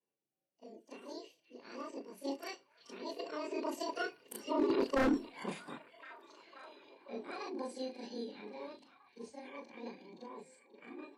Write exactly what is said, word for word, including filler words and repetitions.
التعريف للآلات البسيطة تعريف الآلات البسيطة خلينا نكون حفظا. الآلة البسيطة هي أداة تساعد على إنجاز العمل